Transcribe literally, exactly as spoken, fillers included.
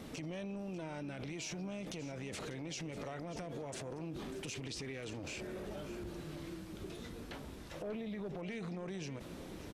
προκειμένου να αναλύσουμε και να διευκρινίσουμε πράγματα που αφορούν τους πληστηριασμούς. Όλοι λίγο πολύ γνωρίζουμε